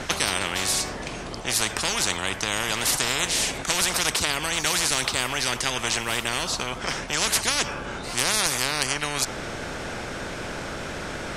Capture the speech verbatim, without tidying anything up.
Look at him. He's, he's like posing right there on the stage. Posing for the camera. He knows he's on camera. He's on television right now, so he looks good. Yeah, yeah, he knows.